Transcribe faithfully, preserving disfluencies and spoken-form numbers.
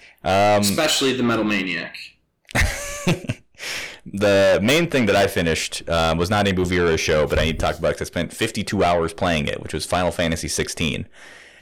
Um, Especially the Metal Maniac. The main thing that I finished uh, was not a movie or a show, but I need to talk about because I spent fifty-two hours playing it, which was Final Fantasy sixteen.